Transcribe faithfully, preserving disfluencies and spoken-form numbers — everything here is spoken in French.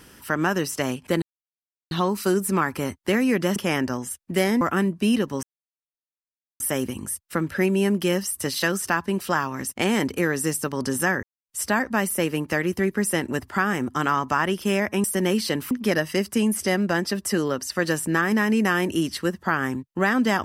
For Mother's Day, then Whole Foods Market. They're your desk candles. Then for unbeatable savings. From premium gifts to show-stopping flowers and irresistible dessert. Start by saving thirty-three percent with Prime on all body care and destination. Get a fifteen stem bunch of tulips for just nine ninety-nine each with Prime. Round out